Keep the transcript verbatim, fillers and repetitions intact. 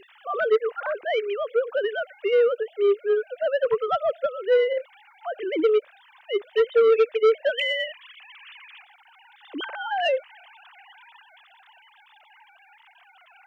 あまりの反対には評価でなくて、私にずっと食べたことなかったので、初めて見てめっちゃ衝撃でしたね。はい。